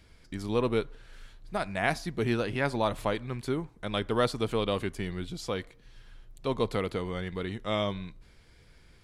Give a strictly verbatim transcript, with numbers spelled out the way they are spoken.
He's a little bit, he's not nasty, but he like, he has a lot of fight in him too. And like the rest of the Philadelphia team is just like they'll go toe to toe with anybody. Um,